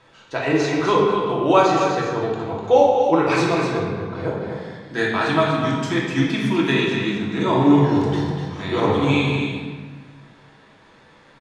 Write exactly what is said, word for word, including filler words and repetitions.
자, 엔싱크, 또 오아시스 제스곡도 먹고 오늘 마지막 시간은 뭘까요? 네, 마지막은 유투의 뷰티풀 데이즈인데요. 음. 네, 여러분이